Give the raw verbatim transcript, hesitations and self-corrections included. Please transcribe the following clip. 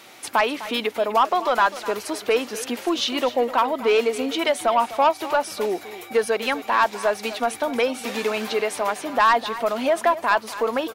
Pai e filho foram abandonados pelos suspeitos que fugiram com o carro deles em direção à Foz do Iguaçu. Desorientados, as vítimas também seguiram em direção à cidade e foram resgatados por uma equipe.